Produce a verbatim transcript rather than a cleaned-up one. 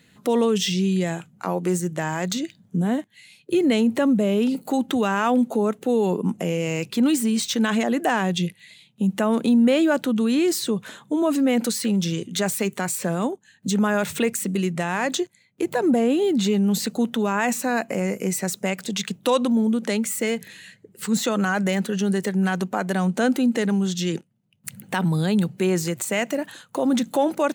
apologia à obesidade, né? E nem também cultuar um corpo é, que não existe na realidade. Então, em meio a tudo isso, um movimento, sim, de, de aceitação, de maior flexibilidade e também de não se cultuar essa, é, esse aspecto de que todo mundo tem que ser, funcionar dentro de um determinado padrão, tanto em termos de tamanho, peso, etcétera, como de comportamento